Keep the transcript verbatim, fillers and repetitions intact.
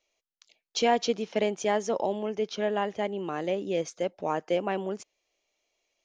Ceea ce diferențiază omul de celelalte animale este, poate, mai mult